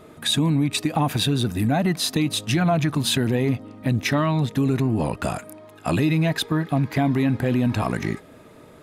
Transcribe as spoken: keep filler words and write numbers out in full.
soon reached the offices of the United States Geological Survey and Charles Doolittle Walcott, a leading expert on Cambrian paleontology.